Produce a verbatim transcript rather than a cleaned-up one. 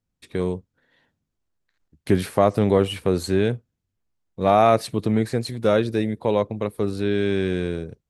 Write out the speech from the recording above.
Que eu, que eu de fato não gosto de fazer. Lá, tipo, eu tô meio que sem atividade, daí me colocam pra fazer.